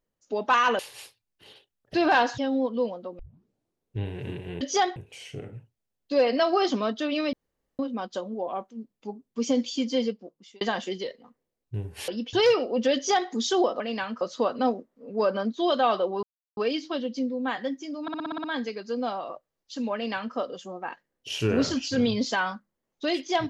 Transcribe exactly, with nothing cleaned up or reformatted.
博八了，对吧？篇论文都没有。嗯嗯嗯，既然是对，那为什么就因为为什么要整我，而不不不先踢这些补学长学姐呢？嗯，所以我觉得既然不是我的模棱两可错，那我能做到的，我唯一错就进度慢，但进度慢慢慢慢这个真的是模棱两可的说法，是不是致命伤。所以既然